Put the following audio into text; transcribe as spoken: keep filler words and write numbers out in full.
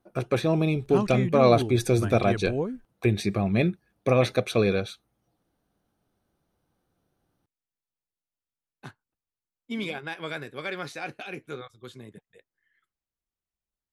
especialment important per a les pistes d'aterratge, principalment per a les capçaleres. Ah, 意味がない、わかんない。わかりました。ありがとうございます。ご指南いただいて。